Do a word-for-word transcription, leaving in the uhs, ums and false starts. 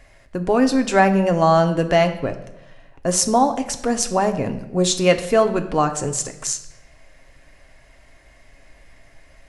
The boys were dragging along the banquet a small express wagon which they had filled with blocks and sticks.